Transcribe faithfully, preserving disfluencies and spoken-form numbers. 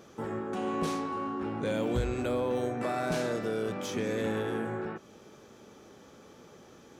That window by the chair.